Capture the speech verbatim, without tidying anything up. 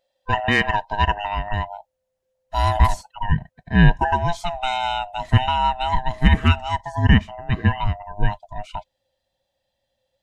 برلين التجارب العلمية بس كل موسم بيخلي بيخلي حاجة جديدة تظهر عشان هم يحاولوا يعملوا واحد كل شهر.